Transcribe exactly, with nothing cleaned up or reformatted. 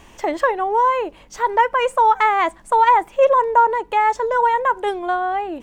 เฉยๆนะเว้ยฉันได้ไปโซแอสโซแอสที่ลอนดอนน่ะแกฉันเลือกไว้อันดับหนึ่งเลย